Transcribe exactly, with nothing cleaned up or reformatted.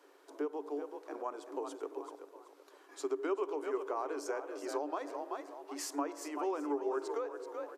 biblical and one is post-biblical. So the biblical view of God is that he's almighty. He smites evil and rewards good.